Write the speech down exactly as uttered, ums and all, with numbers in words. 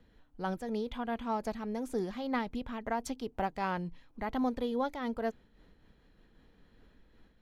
หลังจากนี้ททท.จะทำหนังสือให้นายพิพัฒน์รัชกิจประการรัฐมนตรีว่าการกระ